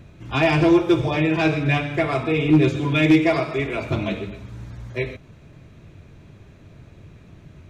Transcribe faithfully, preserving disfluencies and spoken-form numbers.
I asked the point has in that karate in the school, maybe karate, Rastam Magic.